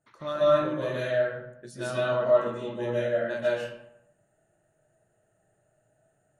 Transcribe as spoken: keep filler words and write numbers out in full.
Klein Bonaire is now part of the Bonaire National